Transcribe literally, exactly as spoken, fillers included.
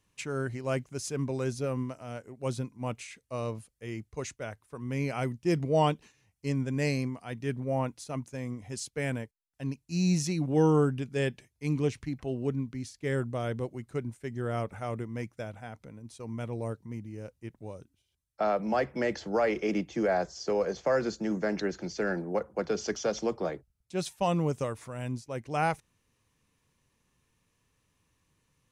Sure, he liked the symbolism. Uh, it wasn't much of a pushback from me. I did want, in the name, I did want something Hispanic, an easy word that English people wouldn't be scared by, but we couldn't figure out how to make that happen. And so Meadowlark Media it was. Uh, Mike Makes Right eighty-two asks, so as far as this new venture is concerned, what, what does success look like? Just fun with our friends, like laugh.